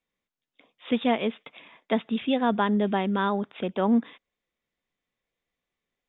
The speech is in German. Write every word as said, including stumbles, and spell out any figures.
Sicher ist, dass die Viererbande bei Mao Zedong